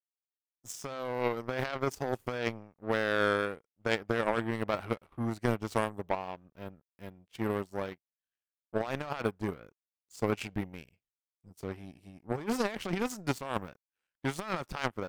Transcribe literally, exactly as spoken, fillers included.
So they have this whole thing where they they're arguing about who, who's gonna disarm the bomb, and and Cheetor's like, well, I know how to do it, so it should be me. And so he, he well he doesn't actually he doesn't disarm it. There's not enough time for that.